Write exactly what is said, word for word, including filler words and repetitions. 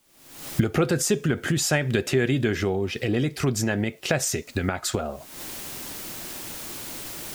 Le prototype le plus simple de théorie de jauge est l'électrodynamique classique de Maxwell.